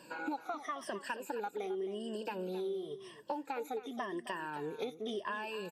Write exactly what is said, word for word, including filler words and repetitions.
หัวข้อข่าวสำคัญสำหรับแรงมื้อนี้นี้ดังนี้องค์การสันติบาลกลาง เอส ดี ไอ